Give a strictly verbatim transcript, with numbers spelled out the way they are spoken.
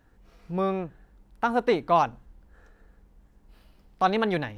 มึงตั้งสติก่อนตอนนี้มันอยู่ไหน